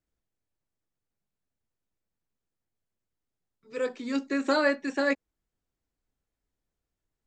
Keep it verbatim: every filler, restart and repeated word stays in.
Pero es que yo usted sabe, usted sabe.